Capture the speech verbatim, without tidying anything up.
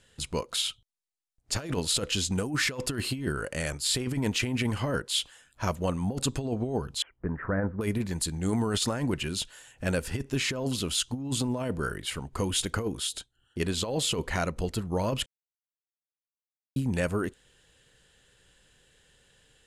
books. Titles such as No Shelter Here and Saving and Changing Hearts have won multiple awards, been translated into numerous languages, and have hit the shelves of schools and libraries from coast to coast. It has also catapulted Rob's he never